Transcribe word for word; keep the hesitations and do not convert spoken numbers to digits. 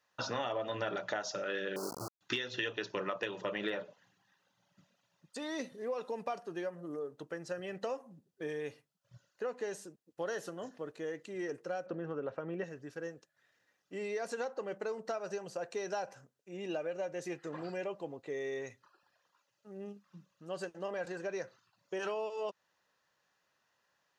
¿no? Abandonar la casa. Eh, pienso yo que es por el apego familiar. Sí, igual comparto, digamos, lo, tu pensamiento. Eh, creo que es por eso, ¿no? Porque aquí el trato mismo de la familia es diferente. Y hace rato me preguntabas, digamos, ¿a qué edad? Y la verdad, decirte un número como que, no sé, no me arriesgaría. Pero